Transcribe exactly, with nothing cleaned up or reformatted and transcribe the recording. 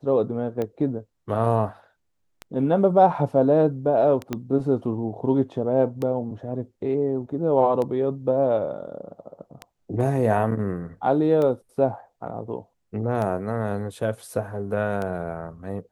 تروق دماغك كده. اه. انما بقى حفلات بقى وتتبسط وخروجة شباب بقى ومش عارف ايه وكده وعربيات بقى لا يا عم. عالية السحب على طول. لا انا انا شايف الساحل ده